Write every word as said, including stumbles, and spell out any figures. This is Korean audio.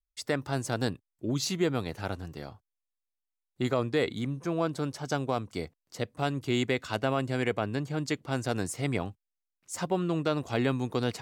시댐 판사는 오십여 명에 달하는데요. 이 가운데 임종원 전 차장과 함께 재판 개입에 가담한 혐의를 받는 현직 판사는 세 명, 사법농단 관련 문건을